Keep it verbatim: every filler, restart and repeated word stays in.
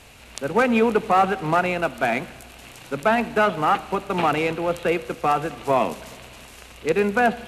that when you deposit money in a bank, the bank does not put the money into a safe deposit vault. It invests